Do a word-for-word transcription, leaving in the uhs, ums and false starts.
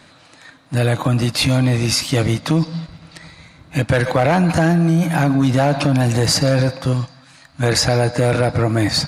dalla condizione di schiavitù e per quaranta anni ha guidato nel deserto verso la terra promessa.